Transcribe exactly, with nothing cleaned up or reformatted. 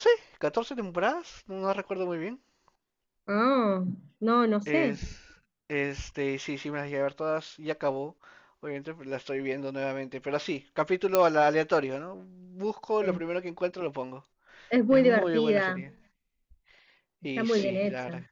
Sí, catorce temporadas, no recuerdo muy bien. Ah, no, no sé. Es, este, sí, sí, me las llegué a ver todas y acabó. Obviamente pues, la estoy viendo nuevamente, pero sí, capítulo al- aleatorio, ¿no? Busco lo Sí. primero que encuentro, lo pongo. Es muy Es muy buena divertida, serie. está Y muy bien sí, la hecha. verdad.